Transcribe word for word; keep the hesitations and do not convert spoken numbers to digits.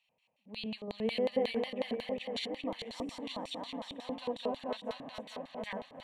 We live